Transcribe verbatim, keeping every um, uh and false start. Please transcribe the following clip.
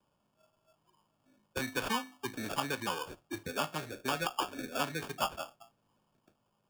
El terror utilizando el globo desde la plaga alrededor de su casa.